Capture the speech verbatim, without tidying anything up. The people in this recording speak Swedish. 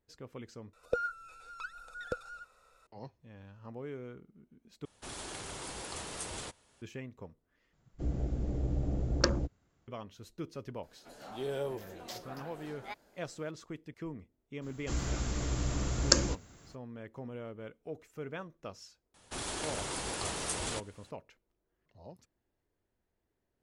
ska få liksom... Ja. Eh, han var ju stor... The Shane kom. Så studsar tillbaks. Jo. Sen har vi ju S H L:s skyttekung Emil Benström som kommer över och förväntas ha laget från start. Ja.